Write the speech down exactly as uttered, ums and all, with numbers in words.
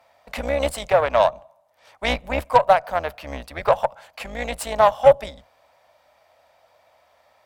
community going on. We, we've got that kind of community. We've got ho- community in our hobby.